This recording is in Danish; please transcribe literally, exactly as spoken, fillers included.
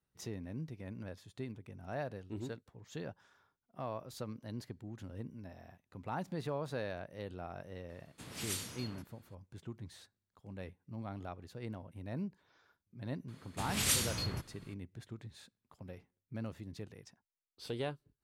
til en anden. Det kan enten være et system, der genererer det, eller mm-hmm. du selv producerer, og som anden skal bruge til noget, enten af compliance-mæssige årsager, eller øh, til en eller anden form for beslutningsgrundlag. Nogle gange lapper de så ind over hinanden, men enten compliance, eller til, til et egentligt beslutningsgrundlag med noget finansielt data. Så ja,